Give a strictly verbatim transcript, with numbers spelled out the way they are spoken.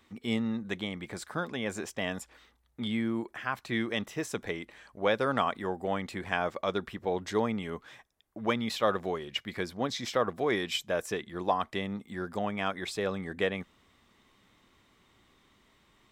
in the game, because currently as it stands, you have to anticipate whether or not you're going to have other people join you when you start a voyage, because once you start a voyage, that's it. You're locked in, you're going out, you're sailing, you're getting